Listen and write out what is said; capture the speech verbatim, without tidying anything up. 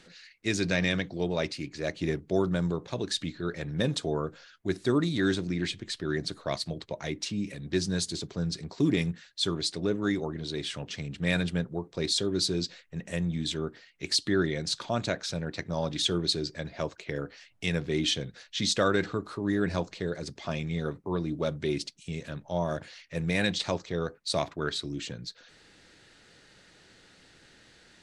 is a dynamic global I T executive, board member, public speaker, and mentor with thirty years of leadership experience across multiple I T and business disciplines, including service delivery, organizational change management, workplace services, and end user experience, contact center technology services, and healthcare innovation. She started her career in healthcare as a pioneer of early web-based E M R and managed healthcare software solutions.